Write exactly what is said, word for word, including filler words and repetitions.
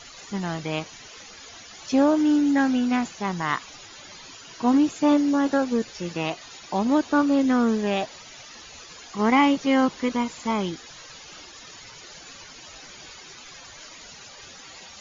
ますので、町民の皆様、ごみ栓窓口でお求めの上、ご来場ください。